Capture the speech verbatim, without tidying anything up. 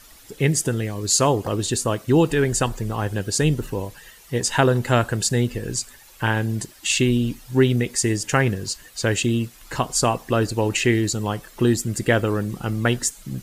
instantly I was sold. I was just like, you're doing something that I've never seen before. It's Helen Kirkham sneakers, and she remixes trainers. So she cuts up loads of old shoes and like glues them together and, and makes